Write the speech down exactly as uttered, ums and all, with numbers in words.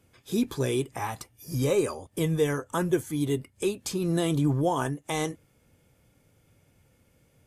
He played at Yale in their undefeated eighteen ninety-one and